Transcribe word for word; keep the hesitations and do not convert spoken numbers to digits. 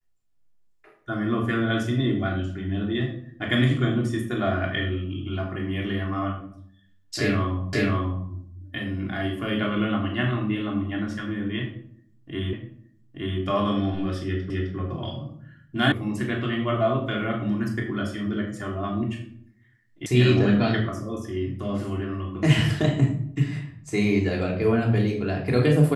También lo fui a ver al cine, igual el primer día. Acá en México ya no existe la, el, la premier, le llamaban, Sí, pero, sí. pero en, ahí fue a ir a verlo en la mañana, un día en la mañana hacia el mediodía, y todo el mundo así ex- y explotó. Nada, fue un secreto bien guardado, pero era como una especulación de la que se hablaba mucho. Y en el Sí, tal momento que cual. pasó, sí, todos se volvieron locos. Sí, tal cual. Qué buena película. Creo que esa fue